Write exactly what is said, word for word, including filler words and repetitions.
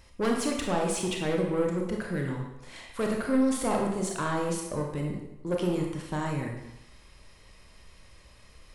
Once or twice he tried a word with the colonel, for the colonel sat with his eyes open, looking at the fire.